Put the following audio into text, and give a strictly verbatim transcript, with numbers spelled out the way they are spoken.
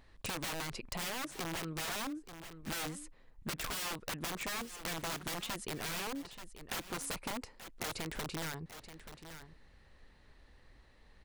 two romantic tales in one volume with The Twelve Adventurers and Their Adventures in Ireland, April second, eighteen twenty-nine.